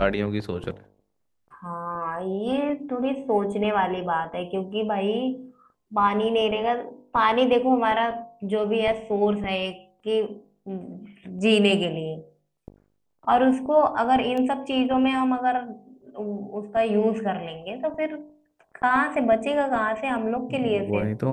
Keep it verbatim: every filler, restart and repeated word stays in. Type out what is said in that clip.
गाड़ियों की सोच रहे हाँ ये थोड़ी सोचने वाली बात है क्योंकि भाई पानी नहीं रहेगा। पानी देखो हमारा जो भी है सोर्स है एक कि जीने के लिए। और उसको अगर इन सब चीजों में हम अगर उ- उसका यूज कर लेंगे तो फिर कहाँ से बचेगा, कहाँ से हम लोग के लिए हैं। फिर वही तो